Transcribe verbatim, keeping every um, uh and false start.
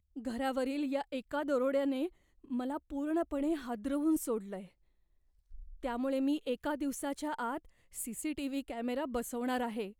घरावरील या एका दरोड्याने मला पूर्णपणे हादरवून सोडलंय, त्यामुळे मी एका दिवसाच्या आत सी.सी.टी.व्ही. कॅमेरा बसवणार आहे.